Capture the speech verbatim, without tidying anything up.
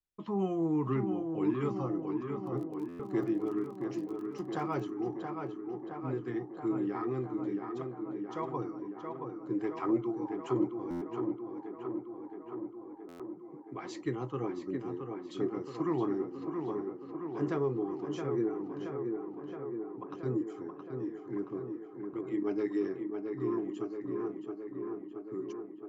효소를 뭐 올려서 올려서 올려 그래도 이거를 그래도 이거를 쭉 짜가지고 짜가지고 짜가지고 그 양은 굉장히 양은 굉장히 적어요 적어요. 근데 당도가 엄청 높아요. 맛있긴 하더라고요. 맛있긴 하더라고요. 제가 술을 원해요. 술을 원해요. 한 잔만 먹어도 취하긴 하는데 맛은 있어요. 맛은 있어요. 그래도 여기 만약에 만약에 놀러 오셨으면